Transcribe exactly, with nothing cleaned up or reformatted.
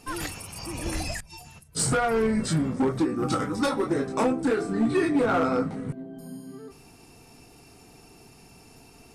Stay tuned for Tingle Tangles Network on Disney Junior.